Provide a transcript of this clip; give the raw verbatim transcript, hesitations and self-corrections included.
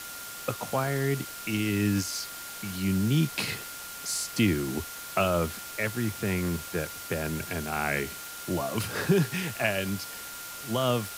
Acquired is unique stew of everything that Ben and I love. And love